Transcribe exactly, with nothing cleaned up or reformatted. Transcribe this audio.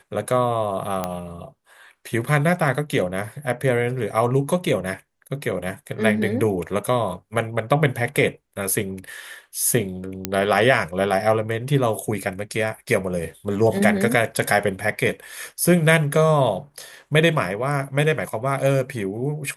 แล้วก็เอ่อผิวพรรณหน้าตาก็เกี่ยวนะ appearance หรือ outlook ก็เกี่ยวนะก็เกี่ยวนะแรอือหืองดึงดูดแล้วก็มันมันต้องเป็นแพ็กเกจนะสิ่งสิ่งหลายๆอย่างหลายๆ element ที่เราคุยกันเมื่อกี้เกี่ยวมาเลยมันรวมกันก็อือหือจะกลายเป็นแพ็กเกจซึ่งนั่นก็ไม่ได้หมายว่าไม่ได้หมายความว่าเออผิว